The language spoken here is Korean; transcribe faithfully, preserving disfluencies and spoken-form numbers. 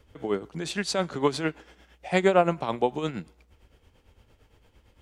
보여요. 근데 실상 그것을 해결하는 방법은